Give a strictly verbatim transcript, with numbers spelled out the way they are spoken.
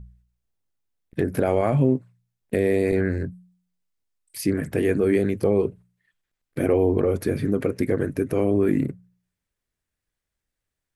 El trabajo, eh, sí me está yendo bien y todo, pero bro, estoy haciendo prácticamente todo y,